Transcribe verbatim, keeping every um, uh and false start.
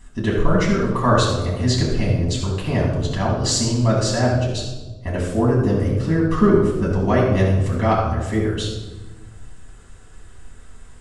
The departure of Carson and his companions from camp was doubtless seen by the savages, and afforded them a clear proof that the white men had forgotten their fears.